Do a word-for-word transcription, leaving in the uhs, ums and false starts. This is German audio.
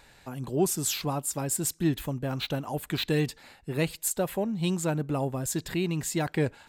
Ein großes schwarz-weißes Bild von Bernstein aufgestellt. Rechts davon hing seine blau-weiße Trainingsjacke.